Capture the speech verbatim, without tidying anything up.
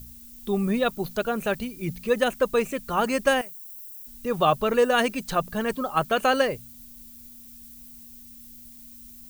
तुम्ही या पुस्तकांसाठी इतके जास्त पैसे का घेताय? ते वापरलेलं आहे की छापखान्यातून आताच आलंय?